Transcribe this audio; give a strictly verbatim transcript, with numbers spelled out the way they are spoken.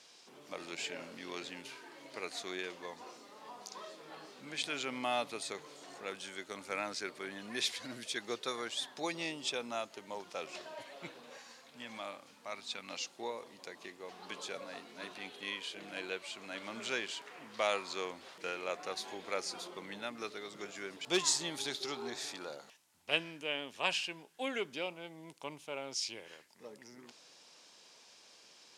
Bardzo się miło z nim pracuje, bo myślę, że ma to, co prawdziwy konferencjer powinien mieć, mianowicie gotowość spłonięcia na tym ołtarzu. Nie ma parcia na szkło i takiego bycia naj, najpiękniejszym, najlepszym, najmądrzejszym. Bardzo te lata współpracy wspominam, dlatego zgodziłem się być z nim w tych trudnych chwilach. Będę waszym ulubionym konferencjerem. Tak.